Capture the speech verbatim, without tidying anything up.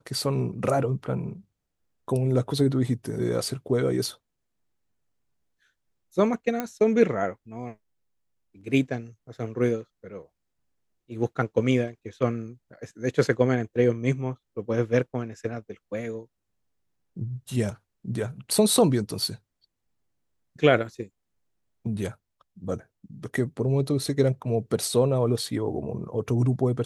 que son raros, en plan, como las cosas que tú dijiste, de hacer cueva y eso. Son más que nada zombies raros, ¿no? Gritan, hacen ruidos, pero y buscan comida, que son, de hecho se comen entre ellos mismos, lo puedes ver como en escenas del juego. Ya, ya. Son zombies entonces. Claro, sí. Ya, vale. Es que por un momento pensé que eran como personas o algo así, o como un- otro grupo de personas.